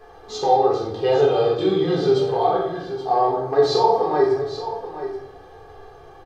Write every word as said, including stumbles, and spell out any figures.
Installers in Canada do use this product. Um, myself and my myself and my